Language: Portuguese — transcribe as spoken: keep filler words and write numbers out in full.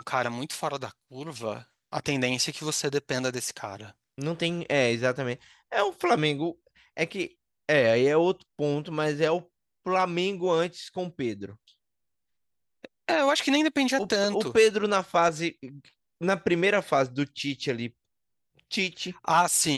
cara muito fora da curva, a tendência é que você dependa desse cara. Não tem. É, exatamente. É o Flamengo. É que. É, aí é outro ponto, mas é o Flamengo antes com o Pedro. É, eu acho que nem dependia O, o tanto. Pedro na fase. Na primeira fase do Tite ali. Tite. Ah, sim,